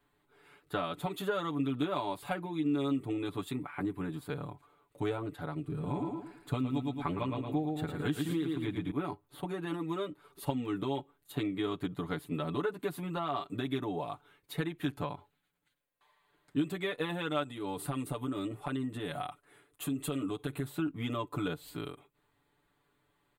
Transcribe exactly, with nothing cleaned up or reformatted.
자, 청취자 여러분들도요, 살고 있는 동네 소식 많이 보내주세요. 고향 자랑도요. 전국 방방곡곡 제가 열심히 소개해드리고요. 소개되는 분은 선물도 챙겨드리도록 하겠습니다. 노래 듣겠습니다. 내게로와 체리필터. 윤택의 에헤 라디오 삼, 사 부는 환인제약, 춘천 롯데캐슬 위너클래스,